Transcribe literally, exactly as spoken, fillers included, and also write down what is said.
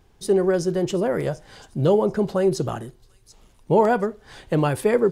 in a residential area, no one complains about it. Moreover, and my favorite